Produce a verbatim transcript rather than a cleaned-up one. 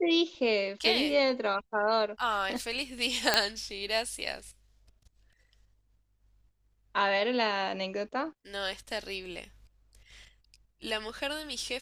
te dije, feliz ¿Qué? Día del Trabajador. Ay, feliz día, Angie, gracias. A ver la anécdota. No, es terrible. La mujer de mi jefe